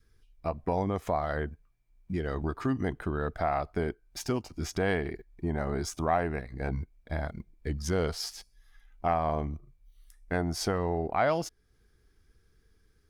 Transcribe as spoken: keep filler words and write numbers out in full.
a bona fide, you know, recruitment career path that still to this day, you know, is thriving and, and exists. Um, and so I also